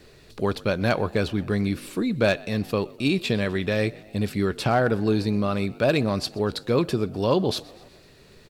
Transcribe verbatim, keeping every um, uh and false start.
Sportsbet Network, as we bring you free bet info each and every day. And if you are tired of losing money betting on sports, go to the Global